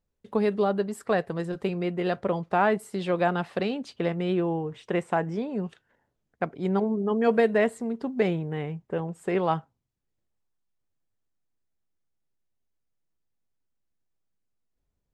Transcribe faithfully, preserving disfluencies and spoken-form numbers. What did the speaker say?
correr do lado da bicicleta, mas eu tenho medo dele aprontar e se jogar na frente, que ele é meio estressadinho e não, não me obedece muito bem, né? Então, sei lá.